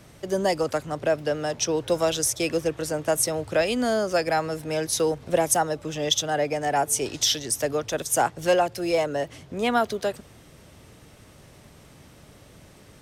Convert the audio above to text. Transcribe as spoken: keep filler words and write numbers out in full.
Jedynego tak naprawdę meczu towarzyskiego z reprezentacją Ukrainy. Zagramy w Mielcu, wracamy później jeszcze na regenerację i trzydziestego czerwca wylatujemy. Nie ma tu tak